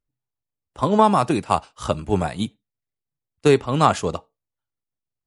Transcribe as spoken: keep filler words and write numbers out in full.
彭妈妈对他很不满意，对彭娜说道：